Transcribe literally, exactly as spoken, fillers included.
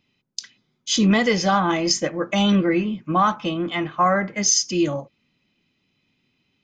She met his eyes that were angry, mocking, and hard as steel.